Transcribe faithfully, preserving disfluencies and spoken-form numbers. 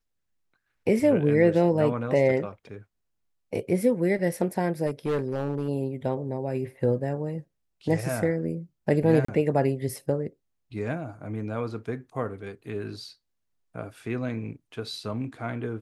Is it There- and weird there's though, no like one else to that? talk to. i- Is it weird that sometimes like you're lonely and you don't know why you feel that way Yeah, necessarily? Like you don't even yeah, think about it, you just feel it. yeah. I mean, that was a big part of it is uh, feeling just some kind of